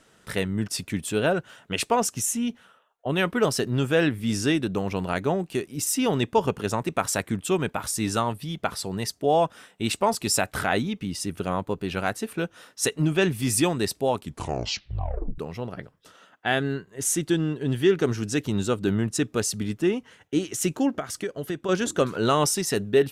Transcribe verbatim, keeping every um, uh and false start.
très multiculturel. Mais je pense qu'ici, on est un peu dans cette nouvelle visée de Donjon Dragon, qu'ici, on n'est pas représenté par sa culture, mais par ses envies, par son espoir. Et je pense que ça trahit, puis c'est vraiment pas péjoratif, là, cette nouvelle vision d'espoir qui tranche Donjon Dragon. Euh, c'est une, une ville, comme je vous disais, qui nous offre de multiples possibilités. Et c'est cool parce qu'on ne fait pas juste comme lancer cette belle